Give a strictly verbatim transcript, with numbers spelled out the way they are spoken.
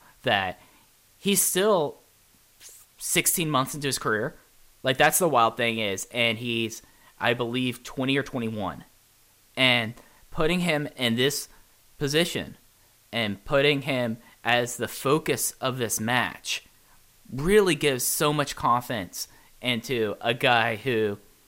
that he's still sixteen months into his career. Like, that's the wild thing is, and he's, I believe, twenty or twenty-one. And putting him in this position and putting him as the focus of this match really gives so much confidence into a guy who